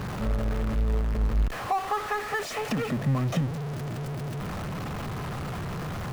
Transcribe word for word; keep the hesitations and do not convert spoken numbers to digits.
Stupid monkey.